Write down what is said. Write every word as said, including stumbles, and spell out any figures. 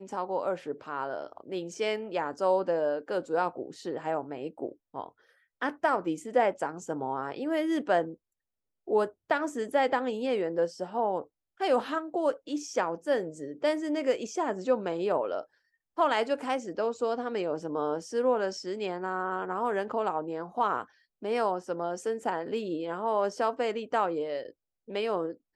超过 百分之二十 了，领先亚洲的各主要股市还有美股哦。啊，到底是在涨什么啊？因为日本，我当时在当营业员的时候，它有夯过一小阵子，但是那个一下子就没有了。后来就开始都说他们有什么失落了十年啊，然后人口老年化，没有什么生产力，然后消费力道也没有